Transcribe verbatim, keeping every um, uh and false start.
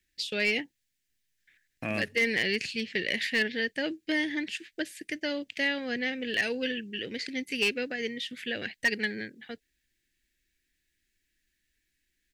شوية. اه. بعدين قالت لي في الاخر طب هنشوف بس كده وبتاع، ونعمل الاول بالقماش اللي انت جايباه وبعدين نشوف لو احتاجنا نحط.